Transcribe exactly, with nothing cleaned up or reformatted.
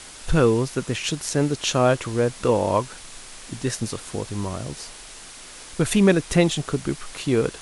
proposed that they should send the child to Red Dog, a distance of forty miles, where female attention could be procured